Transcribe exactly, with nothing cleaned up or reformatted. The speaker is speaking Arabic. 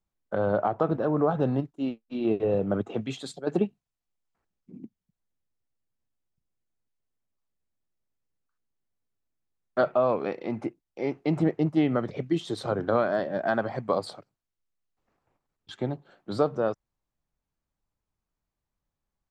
آه، اعتقد اول واحده ان انت آه، ما بتحبيش تصحي بدري. اه آه، انت انت انت ما بتحبيش تسهري، اللي هو آه، آه، انا بحب اسهر. مش كده؟ بالظبط.